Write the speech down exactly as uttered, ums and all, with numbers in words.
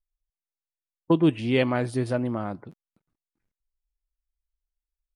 Todo dia é mais desanimado